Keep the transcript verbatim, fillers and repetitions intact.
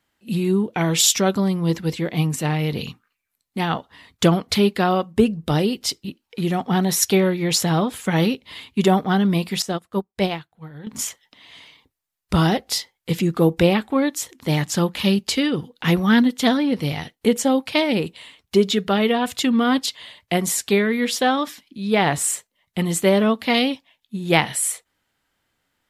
you are struggling with with your anxiety. Now, don't take a big bite. You don't want to scare yourself, right? You don't want to make yourself go backwards. But if you go backwards, that's okay too. I want to tell you that. It's okay. Did you bite off too much and scare yourself? Yes. And is that okay? Yes.